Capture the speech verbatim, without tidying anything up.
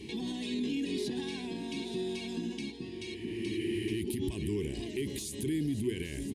Equipadora Extreme do Heré.